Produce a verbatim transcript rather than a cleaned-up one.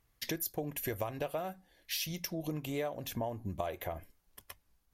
Stützpunkt für Wanderer, Skitourengeher und Mountainbiker.